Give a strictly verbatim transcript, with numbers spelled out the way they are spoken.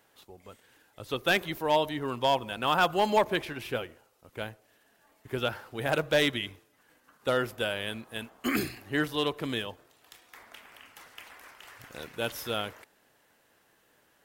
But uh, so thank you for all of you who are involved in that. Now I have one more picture to show you, okay? Because I, we had a baby Thursday, and, and here's little Camille. Uh, that's uh,